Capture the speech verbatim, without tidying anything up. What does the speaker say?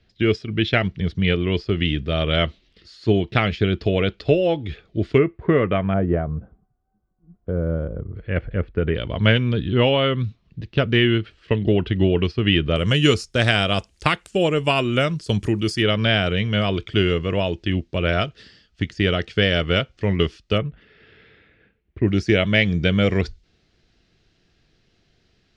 gödselbekämpningsmedel och så vidare, så kanske det tar ett tag att få upp skördarna igen eh, efter det. Va? Men ja, det är ju från gård till gård och så vidare. Men just det här att tack vare vallen som producerar näring med all klöver och alltihopa det här, fixera kväve från luften, producera mängder med rötter